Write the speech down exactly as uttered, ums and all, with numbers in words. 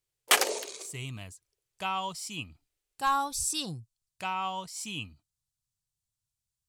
Same as 高兴。高兴。高兴。